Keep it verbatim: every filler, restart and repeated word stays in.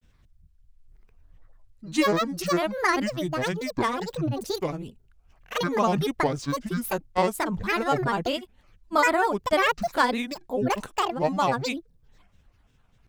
જેમ જેમ મારી વિદાયની તારીખ નજીક આવી અને મારી પાસેથી સત્તા સંભાળવા માટે મારા ઉત્તરાધિકારીની ઓળખ કરવામાં આવી,